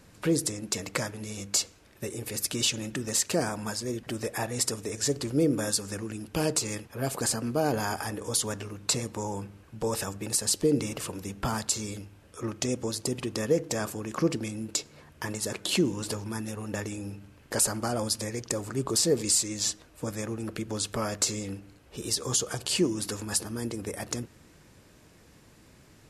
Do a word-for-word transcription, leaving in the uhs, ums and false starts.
President and Cabinet. The investigation into the scam has led to the arrest of the executive members of the ruling party, Ralph Kasambala and Oswald Lutebo. Both have been suspended from the party. Lutebo's deputy director for recruitment and is accused of money laundering. Kasambala was director of legal services for the ruling People's Party. He is also accused of masterminding the attempt